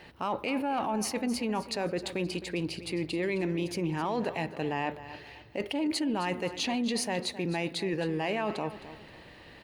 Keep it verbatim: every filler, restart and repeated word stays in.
However, on seventeenth October twenty twenty-two, during a meeting held at the lab, it came to light that changes had to be made to the layout of